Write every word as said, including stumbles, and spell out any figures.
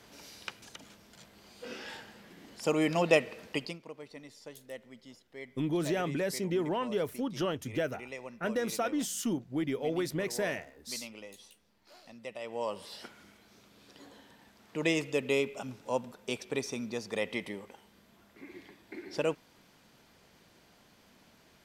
Sir, we know that teaching profession is such that which is paid. Ngozi and Blessing, they run their food joint together, and them sabi soup where they always make sense. Meaningless, and that I was. Today is the day of expressing just gratitude. Sir,